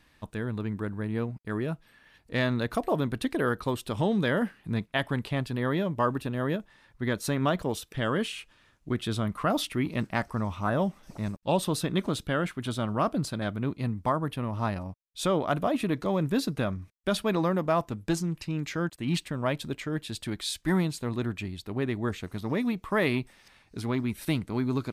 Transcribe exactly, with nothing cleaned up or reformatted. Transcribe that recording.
out there in Living Bread Radio area. And a couple of them in particular are close to home there in the Akron-Canton area, Barberton area. We got Saint Michael's Parish, which is on Krause Street in Akron, Ohio, and also Saint Nicholas Parish, which is on Robinson Avenue in Barberton, Ohio. So I advise you to go and visit them. Best way to learn about the Byzantine Church, the Eastern rites of the Church, is to experience their liturgies, the way they worship. Because the way we pray is the way we think, the way we look at